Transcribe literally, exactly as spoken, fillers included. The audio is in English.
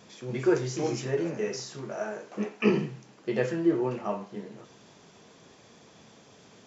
because you see he's wearing the suit ah it definitely won't harm him you know